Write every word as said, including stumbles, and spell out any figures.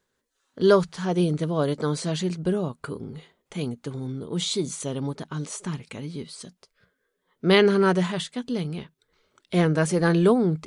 Lot hade inte varit någon särskilt bra kung, tänkte hon och kisade mot det allt starkare ljuset. Men han hade härskat länge, ända sedan långt